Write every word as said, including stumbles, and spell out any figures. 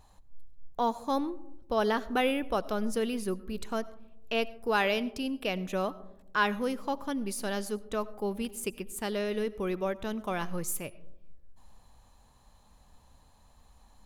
অসম পলাশবাৰীৰ পতঞ্জলি যোগপীঠত এক কোৱাৰেণ্টিন কেন্দ্ৰ আঢ়ৈশখন বিচনাযুক্ত ক'ভিড চিকিৎসালয়লৈ পৰিৱৰ্তন কৰা হৈছে।